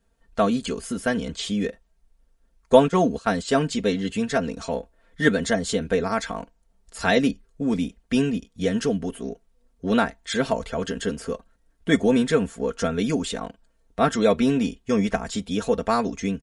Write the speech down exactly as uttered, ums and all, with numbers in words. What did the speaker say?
到一九四三年七月，广州、武汉相继被日军占领后，日本战线被拉长，财力、物力、兵力严重不足，无奈只好调整政策，对国民政府转为诱降，把主要兵力用于打击敌后的八路军，